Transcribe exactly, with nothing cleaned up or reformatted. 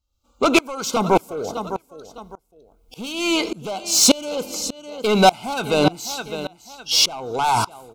Look at verse number four. Number four. He that sitteth in the heavens shall laugh.